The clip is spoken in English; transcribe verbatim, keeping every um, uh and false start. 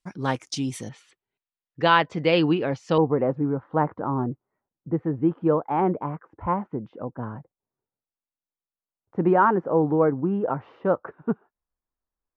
like Jesus. God, today we are sobered as we reflect on this Ezekiel and Acts passage, oh God. To be honest, oh Lord, we are shook